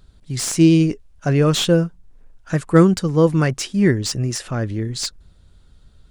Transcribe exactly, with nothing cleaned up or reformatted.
You see, Alyosha, I've grown to love my tears in these five years.